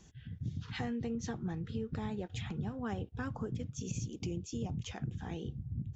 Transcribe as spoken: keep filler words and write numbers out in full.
限定十門票價入場優惠，包括一至時段之入場費